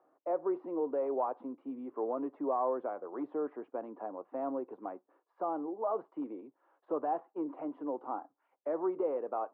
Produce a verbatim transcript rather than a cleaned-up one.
every single day watching T V for one to two hours, either research or spending time with family, because my son loves T V. So that's intentional time. Every day at about